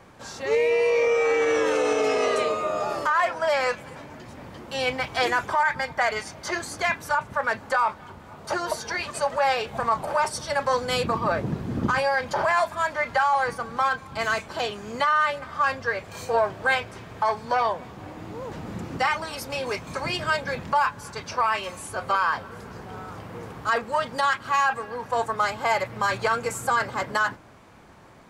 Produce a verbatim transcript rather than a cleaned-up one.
I live in an apartment that is two steps up from a dump, two streets away from a questionable neighborhood. I earn twelve hundred dollars a month and I pay nine hundred dollars for rent alone. That leaves me with three hundred bucks to try and survive. I would not have a roof over my head if my youngest son had not